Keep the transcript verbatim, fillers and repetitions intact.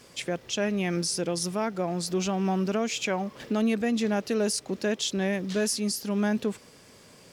Świadczeniem z rozwagą, z dużą mądrością, no nie będzie na tyle skuteczny bez instrumentów,